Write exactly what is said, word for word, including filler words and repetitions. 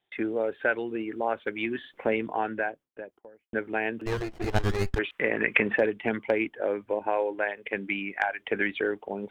to uh, settle the loss of use claim on that, that portion of land, nearly three hundred acres, and it can set a template of uh, how land can be added to the reserve going